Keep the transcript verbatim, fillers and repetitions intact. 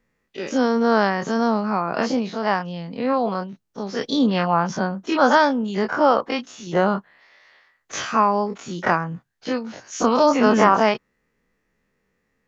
真的真的很好，而且你说两年，因为我们都是一年完成，基本上你的课被挤得超级干，就什么东西都加在